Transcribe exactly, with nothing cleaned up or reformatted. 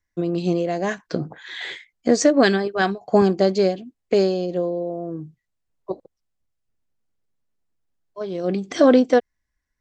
también me genera gasto. Entonces, bueno, ahí vamos con el taller, pero, oye, ahorita, ahorita